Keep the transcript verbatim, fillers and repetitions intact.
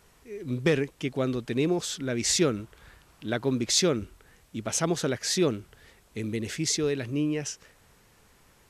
ver que cuando tenemos la visión, la convicción y pasamos a la acción en beneficio de las niñas,